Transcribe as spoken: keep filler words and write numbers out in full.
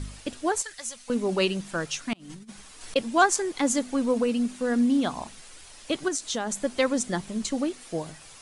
It wasn't as if we were waiting for a train. It wasn't as if we were waiting for a meal. It was just that there was nothing to wait for.